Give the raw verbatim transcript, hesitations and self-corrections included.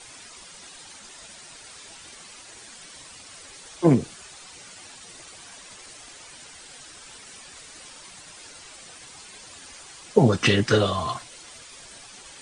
嗯。我觉得哦